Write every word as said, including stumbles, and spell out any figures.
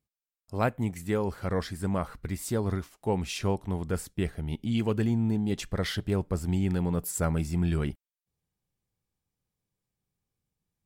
Латник сделал хороший замах, присел рывком, щелкнув доспехами, и его длинный меч прошипел по-змеиному над самой землей.